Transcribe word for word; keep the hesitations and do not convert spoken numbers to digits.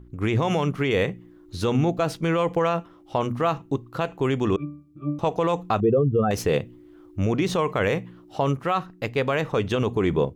গৃহমন্ত্ৰীয়ে জম্মু কাশ্মীৰৰ পৰা সন্ত্ৰাস উৎখাত কৰিবলৈ লোকসকলক আবেদন জনাইছে। মোদী চৰকাৰে সন্ত্ৰাস একেবাৰে সহ্য নকৰিব।